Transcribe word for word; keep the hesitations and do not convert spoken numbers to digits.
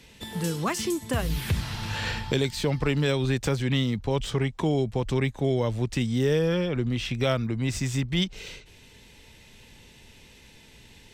De Washington. Élection primaire aux États-Unis. Porto Rico, Porto Rico a voté hier. Le Michigan, le Mississippi